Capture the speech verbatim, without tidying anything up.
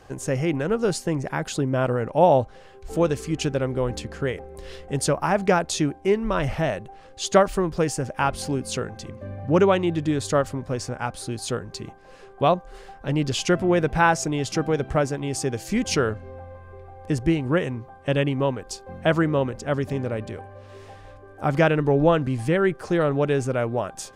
and say, hey, none of those things actually matter at all for the future that I'm going to create. And so I've got to, in my head, start from a place of absolute certainty. What do I need to do to start from a place of absolute certainty? Well, I need to strip away the past. I need to strip away the present. I need to say the future is being written at any moment, every moment, everything that I do. I've got to, number one, be very clear on what it is that I want.